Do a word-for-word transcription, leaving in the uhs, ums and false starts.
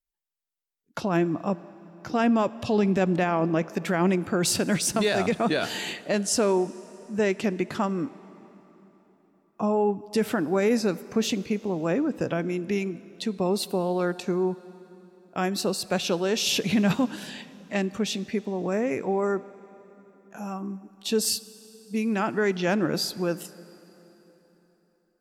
climb up, climb up, pulling them down like the drowning person or something. Yeah, you know? yeah. And so they can become, oh, different ways of pushing people away with it. I mean, being too boastful or too, I'm so special-ish, you know, and pushing people away, or um, just being not very generous with